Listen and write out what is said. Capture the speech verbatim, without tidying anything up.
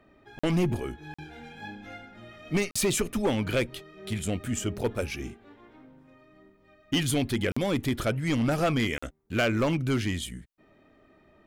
en hébreu. Mais c'est surtout en grec qu'ils ont pu se propager. Ils ont également été traduits en araméen, la langue de Jésus.